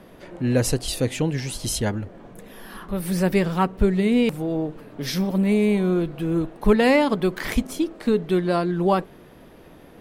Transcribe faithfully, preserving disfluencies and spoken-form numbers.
La satisfaction du justiciable. Vous avez rappelé vos journées de colère, de critique de la loi.